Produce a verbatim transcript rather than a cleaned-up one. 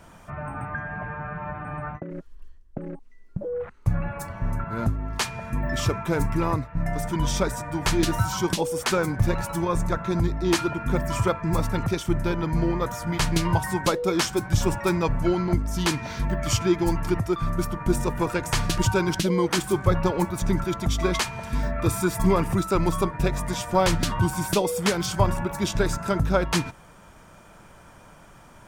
Ich hab keinen Plan, was für ne Scheiße du redest, ich höre raus aus deinem Text, du hast gar keine Ehre, du kannst nicht rappen, hast kein Cash für deine Monatsmieten, mach so weiter, ich werd dich aus deiner Wohnung ziehen, gib dir Schläge und Tritte, bis du Pisser verreckst, misch deine Stimme ruhig so weiter und es klingt richtig schlecht, das ist nur ein Freestyle, muss am Text nicht fallen, du siehst aus wie ein Schwanz mit Geschlechtskrankheiten.